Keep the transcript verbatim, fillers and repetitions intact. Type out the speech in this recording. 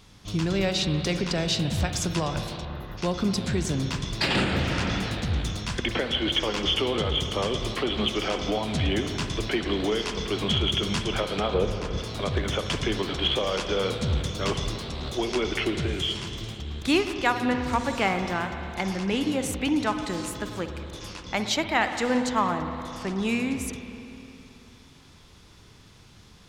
Humiliation and degradation are facts of life. Welcome to prison. It depends who's telling the story, I suppose. The prisoners would have one view, the people who work in the prison system would have another, and I think it's up to people to decide uh, you know, where, where the truth is. Give government propaganda and the media spin doctors the flick, and check out Doing Time for news,